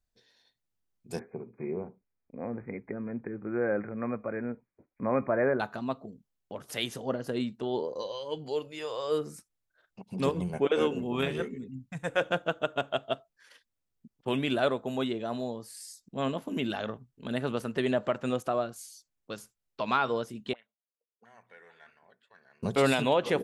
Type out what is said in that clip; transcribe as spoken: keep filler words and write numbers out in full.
Destructiva. No, definitivamente, después del no me paré, no me paré de la cama con, por seis horas ahí todo. Oh, por Dios. No puedo moverme. Fue un milagro cómo llegamos. Bueno, no fue un milagro. Manejas bastante bien, aparte no estabas, pues, tomado, así que. No, pero en la noche. En la noche pero en la noche